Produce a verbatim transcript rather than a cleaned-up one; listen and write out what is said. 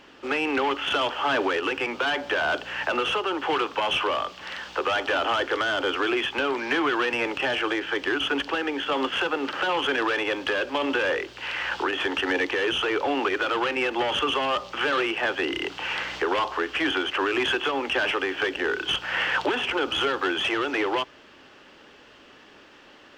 Main north-south highway linking Baghdad and the southern port of Basra. The Baghdad High Command has released no new Iranian casualty figures since claiming some seven thousand Iranian dead Monday. Recent communiques say only that Iranian losses are very heavy. Iraq refuses to release its own casualty figures. Western observers here in the Iraq